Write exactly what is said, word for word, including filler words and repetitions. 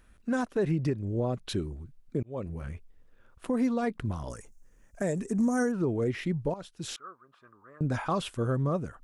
Not that he didn't want to, in one way, for he liked Molly, and admired the way she bossed the servants and ran the house for her mother.